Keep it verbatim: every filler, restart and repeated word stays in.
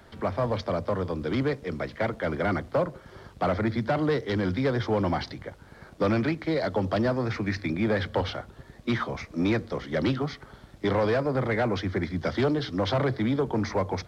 Desplazado hasta la torre donde vive, en Vallcarca, el gran actor, para felicitarle en el día de su onomástica. Don Enrique, acompañado de su distinguida esposa, hijos, nietos y amigos, y rodeado de regalos y felicitaciones, nos ha recibido con su acostumbrado